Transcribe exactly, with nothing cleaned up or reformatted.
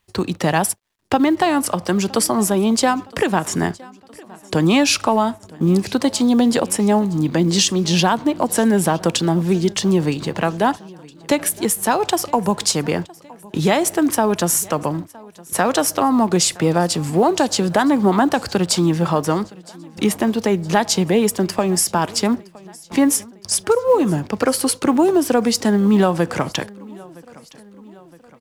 tu i teraz, pamiętając o tym, że to są zajęcia prywatne. To nie jest szkoła, nikt tutaj cię nie będzie oceniał, nie będziesz mieć żadnej oceny za to, czy nam wyjdzie, czy nie wyjdzie, prawda? Tekst jest cały czas obok ciebie. Ja jestem cały czas z tobą. Cały czas z tobą mogę śpiewać, włączać się w danych momentach, które ci nie wychodzą. Jestem tutaj dla ciebie, jestem twoim wsparciem, więc spróbujmy, po prostu spróbujmy zrobić ten milowy kroczek.